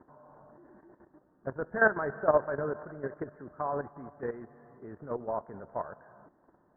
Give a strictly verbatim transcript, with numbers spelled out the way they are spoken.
As a parent myself, I know that putting your kids through college these days is no walk in the park.